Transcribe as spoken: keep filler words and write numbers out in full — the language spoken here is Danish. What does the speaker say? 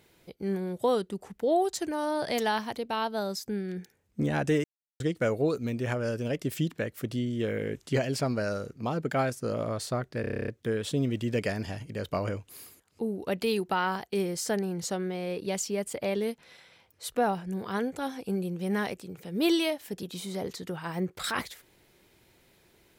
nogle råd, du kunne bruge til noget, eller har det bare været sådan... Ja, det har ikke været råd, men det har været den rigtige feedback, fordi øh, de har alle sammen været meget begejstrede og sagt, at øh, sådan vil de der gerne have i deres baghave. Uh, og det er jo bare øh, sådan en, som øh, jeg siger til alle, spørg nogle andre end dine venner af din familie, fordi de synes altid, du har en pragt